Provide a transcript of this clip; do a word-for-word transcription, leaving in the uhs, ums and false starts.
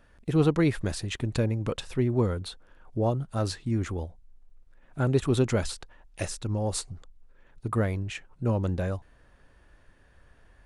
It was a brief message containing but three words, one as usual, and it was addressed Esther Mawson, The Grange, Normandale.